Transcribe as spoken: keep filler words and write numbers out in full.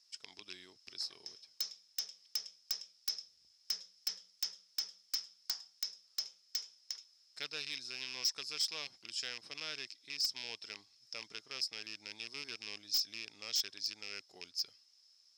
Буду ее упрессовывать. Когда гильза немножко зашла, включаем фонарик и смотрим. Там прекрасно видно, не вывернулись ли наши резиновые кольца.